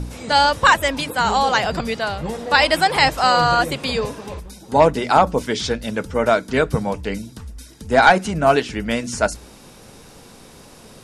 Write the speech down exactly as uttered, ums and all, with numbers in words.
The parts and bits are all like a computer, but it doesn't have a C P U. While they are proficient in the product they're promoting, their I T knowledge remains suspect.